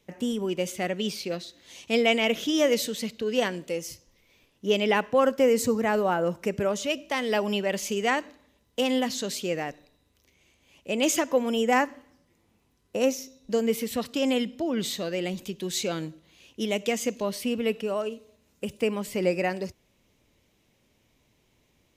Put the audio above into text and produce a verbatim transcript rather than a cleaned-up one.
y de servicios, en la energía de sus estudiantes y en el aporte de sus graduados que proyectan la universidad en la sociedad. En esa comunidad es donde se sostiene el pulso de la institución y la que hace posible que hoy estemos celebrando